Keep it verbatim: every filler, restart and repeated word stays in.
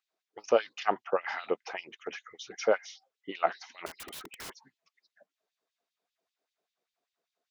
Although Campra had obtained critical success, he lacked financial security.